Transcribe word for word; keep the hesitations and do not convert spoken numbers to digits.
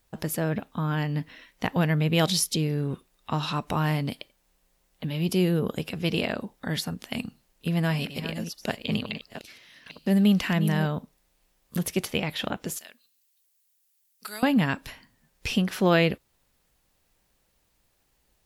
episode on that one, or maybe I'll just do, I'll hop on and maybe do like a video or something, even though I hate videos. But anyway, in the meantime, though, let's get to the actual episode. Growing up, Pink Floyd